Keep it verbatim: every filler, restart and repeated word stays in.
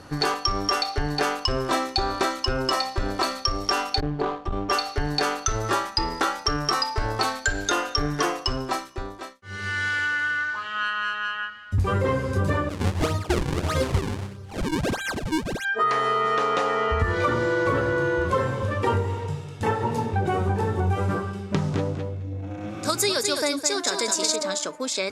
投资有纠纷就找正奇市场守护神。